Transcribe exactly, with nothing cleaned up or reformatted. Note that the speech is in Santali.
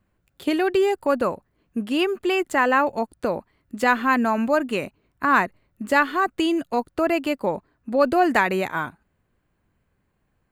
ᱠᱷᱮᱞᱚᱸᱰᱤᱭᱟᱹ ᱠᱚᱫᱚ ᱜᱮᱢ ᱯᱞᱮ ᱪᱟᱞᱟᱣ ᱚᱠᱛᱚ ᱡᱟᱦᱟᱸ ᱱᱚᱢᱵᱚᱨ ᱜᱮ ᱟᱨ ᱡᱟᱦᱟᱸ ᱛᱤᱱ ᱚᱠᱛᱚ ᱨᱮᱜᱮ ᱠᱚ ᱵᱚᱫᱚᱞ ᱫᱟᱲᱮᱭᱟᱜᱼᱟ ᱾